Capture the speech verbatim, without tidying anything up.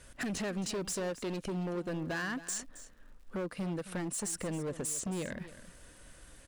And haven't you observed anything more than that?" broke in the Franciscan with a sneer.